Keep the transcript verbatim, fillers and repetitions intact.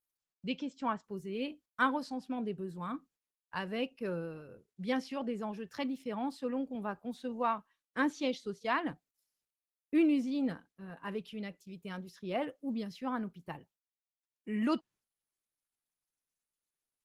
des questions à se poser, un recensement des besoins, avec euh, bien sûr des enjeux très différents selon qu'on va concevoir un siège social, une usine euh, avec une activité industrielle ou bien sûr un hôpital. L'autre